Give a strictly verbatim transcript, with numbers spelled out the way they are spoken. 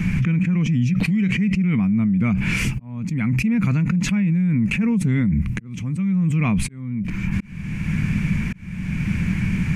그는 캐롯이 이십구 일에 케이티를 만납니다. 어, 지금 양 팀의 가장 큰 차이는 캐롯은 그래도 전성현 선수를 앞세운